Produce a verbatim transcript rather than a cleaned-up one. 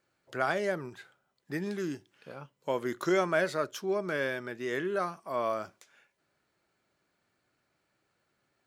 plejehjemmet Lindely, ja. Hvor vi kører masser af ture med, med de ældre, og